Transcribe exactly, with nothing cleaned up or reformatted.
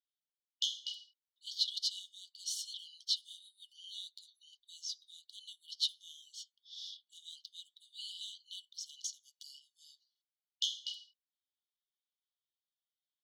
ekiro kyabakasire kibaho buri mwaka omu kwezi kwa kane buri kibanza abantu barikubiiha narikuzanisa bataahi baabo.